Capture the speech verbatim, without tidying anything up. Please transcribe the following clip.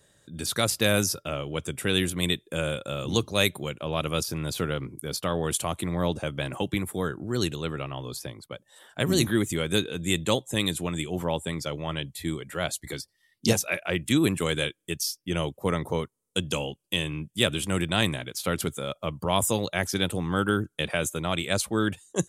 discussed as, uh, what the trailers made it uh, uh, look like, what a lot of us in the sort of the Star Wars talking world have been hoping for. It really delivered on all those things. But I really mm-hmm. agree with you. The, the adult thing is one of the overall things I wanted to address because, yes, I, I do enjoy that it's, you know, quote unquote, adult. And yeah, there's no denying that. It starts with a, a brothel accidental murder. It has the naughty S word.